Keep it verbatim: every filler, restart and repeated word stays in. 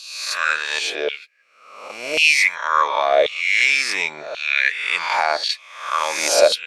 initiative. Amazing R O I, amazing uh, impact on all these systems.